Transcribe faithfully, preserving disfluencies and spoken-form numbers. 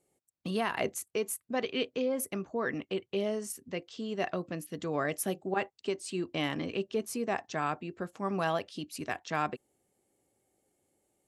Yeah, it's it's but it is important. It is the key that opens the door. It's like what gets you in. It it gets you that job. You perform well, it keeps you that job.